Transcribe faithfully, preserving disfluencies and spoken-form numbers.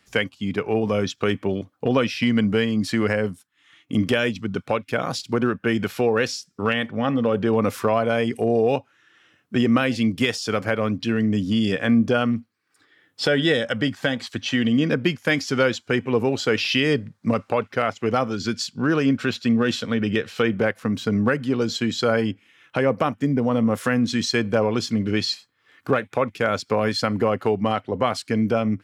Thank you to all those people, all those human beings who have engaged with the podcast, whether it be the four S rant one that I do on a Friday or the amazing guests that I've had on during the year. And um, so, yeah, a big thanks for tuning in. A big thanks to those people who have also shared my podcast with others. It's really interesting recently to get feedback from some regulars who say, hey, I bumped into one of my friends who said they were listening to this great podcast by some guy called Mark LeBusque, and um,